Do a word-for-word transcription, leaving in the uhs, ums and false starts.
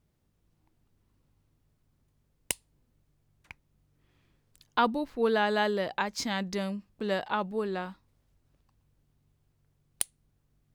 Aboƒola la le atsiã ɖem kple abo la.